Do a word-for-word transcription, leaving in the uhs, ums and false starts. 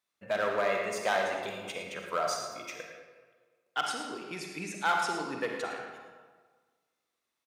in a better way, this guy is a game changer for us in the future. Absolutely. He's he's absolutely big time.